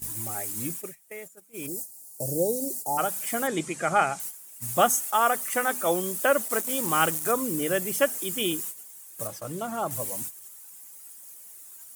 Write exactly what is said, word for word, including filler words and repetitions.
मयि पृष्ठे सति रैल् आरक्षणलिपिकः बस् आरक्षणकौण्टर् प्रति मार्गं निरदिशत् इति प्रसन्नः अभवम्।